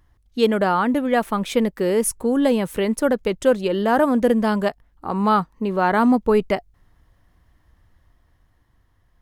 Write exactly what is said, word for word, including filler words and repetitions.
என்னோட ஆண்டு விழா ஃபங்ஷனுக்கு ஸ்கூல்ல என் ஃபிரண்ட்ஸோட பெற்றோர் எல்லாரும் வந்திருந்தாங்க. அம்மா, நீ வராம போயிட்ட.